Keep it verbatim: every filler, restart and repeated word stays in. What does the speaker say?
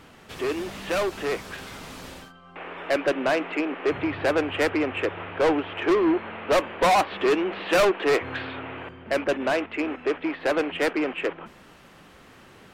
Boston Celtics. And the nineteen fifty-seven championship goes to the Boston Celtics. And the nineteen fifty-seven championship